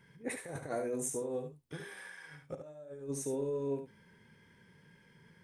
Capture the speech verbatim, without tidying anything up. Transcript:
Eu sou. Ah, eu sou